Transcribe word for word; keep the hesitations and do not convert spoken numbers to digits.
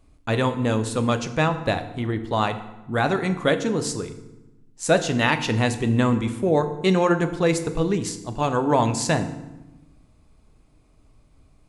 "I don't know so much about that," he replied, rather incredulously. "Such an action has been known before in order to place the police upon a wrong scent."